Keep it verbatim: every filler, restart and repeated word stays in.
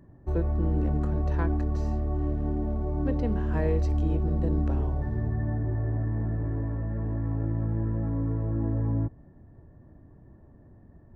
Rücken in Kontakt mit dem haltgebenden Bauch.